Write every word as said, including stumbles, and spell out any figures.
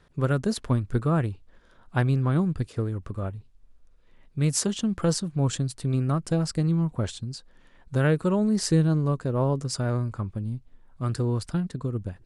But at this point, Pagari, I mean my own peculiar Pagari, made such impressive motions to me not to ask any more questions that I could only sit and look at all the silent company until it was time to go to bed.